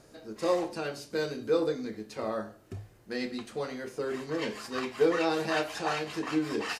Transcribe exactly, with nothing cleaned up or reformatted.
The total time spent in building the guitar may be twenty or thirty minutes. They do not have time to do this.